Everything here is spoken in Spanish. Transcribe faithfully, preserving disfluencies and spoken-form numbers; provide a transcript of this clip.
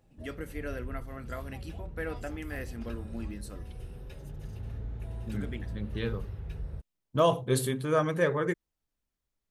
Yo prefiero de alguna forma el trabajo en equipo, pero también me desenvuelvo muy bien solo. ¿Tú qué opinas? Entiendo. No, estoy totalmente de acuerdo.